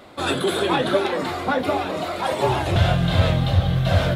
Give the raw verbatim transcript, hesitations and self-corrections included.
High five! High five!